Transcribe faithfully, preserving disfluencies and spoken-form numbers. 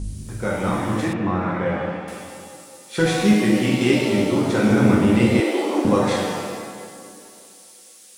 करना उचित माना गया। षष्ठी तिथि एक हिंदू चंद्र महीने के दोनों पक्ष